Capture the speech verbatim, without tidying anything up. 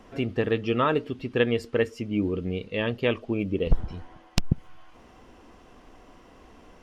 Interregionali tutti i treni espressi diurni e anche alcuni diretti.